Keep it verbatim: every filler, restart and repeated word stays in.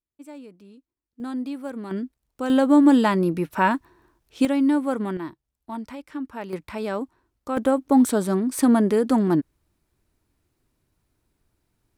जायो दि नन्दिवर्मन पल्लवमल्लानि बिफा हिरन्यवर्मनआ अन्थाइ खाम्फा लिरथाइयाव कदव बंशजों सोमोन्दो दंमोन।